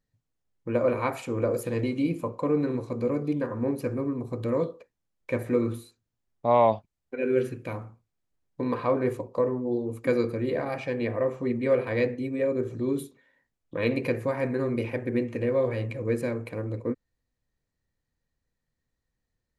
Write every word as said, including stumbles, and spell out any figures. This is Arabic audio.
ولقوا العفش ولقوا الصناديق دي، فكروا إن المخدرات دي، إن عمهم ساب لهم المخدرات كفلوس. اه. ده الورث بتاعهم. هم حاولوا يفكروا في كذا طريقة عشان يعرفوا يبيعوا الحاجات دي وياخدوا الفلوس، مع إن كان في واحد منهم بيحب بنت لواء وهيتجوزها والكلام ده كله.